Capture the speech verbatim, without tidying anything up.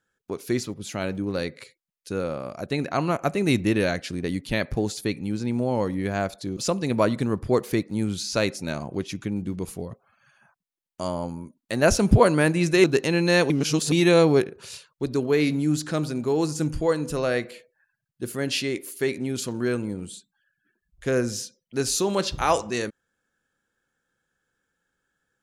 what Facebook was trying to do, like to, I think I'm not, I think they did it actually, that you can't post fake news anymore, or you have to, something about you can report fake news sites now, which you couldn't do before. Um, and that's important, man. These days, the internet, with social media, with, with the way news comes and goes, it's important to like differentiate fake news from real news, because there's so much out there.